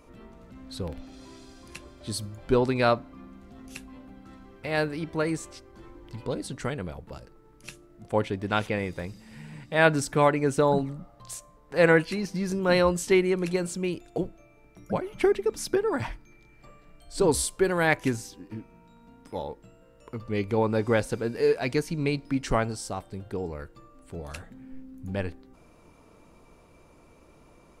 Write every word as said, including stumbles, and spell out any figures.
So, just building up. And he plays, he plays a trainer mail, but unfortunately did not get anything. And I'm discarding his own energies, using my own stadium against me. Oh, why are you charging up Spinarak? So Spinarak is, well, may go on the aggressive, and I guess he may be trying to soften Golurk for meta